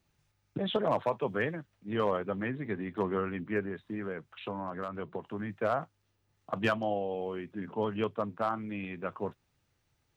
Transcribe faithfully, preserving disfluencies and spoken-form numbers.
Penso che hanno fatto bene. Io è da mesi che dico che le Olimpiadi estive sono una grande opportunità. Abbiamo gli ottanta anni da cortile